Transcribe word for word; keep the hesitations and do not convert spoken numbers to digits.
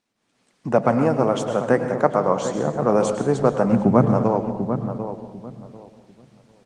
Depenia de l'estrateg de Capadòcia, però després va tenir governador a Bucuresti.